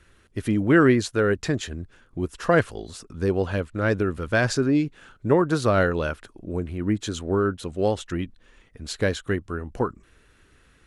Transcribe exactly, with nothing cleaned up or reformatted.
If he wearies their attention with trifles, they will have neither vivacity nor desire left when he reaches words of Wall Street and skyscraper importance.